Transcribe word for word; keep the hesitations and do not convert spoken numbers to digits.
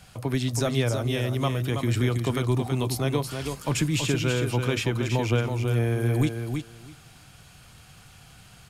powiedzieć zamiera. Nie, nie mamy tu jakiegoś wyjątkowego ruchu nocnego. Oczywiście, że w okresie być może